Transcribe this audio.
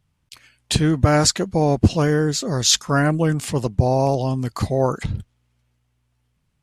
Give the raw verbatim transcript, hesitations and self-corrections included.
Two basketball players are scrambling for the ball on the court.